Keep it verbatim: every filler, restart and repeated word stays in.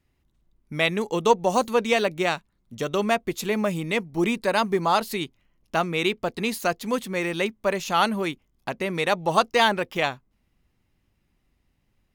ਮੈਨੂੰ ਉਦੋਂ ਬਹੁਤ ਵਧੀਆ ਲੱਗਿਆ ਜਦੋਂ ਮੈਂ ਪਿਛਲੇ ਮਹੀਨੇ ਬੁਰੀ ਤਰ੍ਹਾਂ ਬਿਮਾਰ ਸੀ ਤਾਂ ਮੇਰੀ ਪਤਨੀ ਸੱਚਮੁੱਚ ਮੇਰੇ ਲਈ ਪਰੇਸ਼ਾਨ ਹੋਈ ਅਤੇ ਮੇਰਾ ਬਹੁਤ ਧਿਆਨ ਰੱਖਿਆ।